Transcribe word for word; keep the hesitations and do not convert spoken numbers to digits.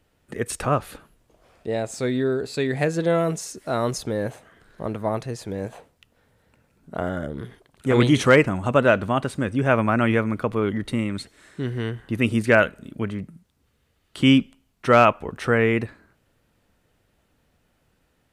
it's tough. Yeah, so you're so you're hesitant on on Smith, on Devontae Smith. Um, yeah, I would mean, you trade him? How about that, Devonta Smith? You have him. I know you have him in a couple of your teams. Mm-hmm. Do you think he's got? Would you keep, drop, or trade?